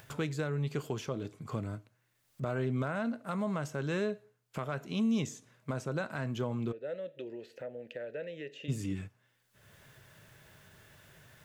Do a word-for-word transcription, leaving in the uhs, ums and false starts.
بگذرونی که خوشحالت میکنن. برای من اما مسئله فقط این نیست، مسئله انجام دادن و درست تموم کردن یه چیزیه.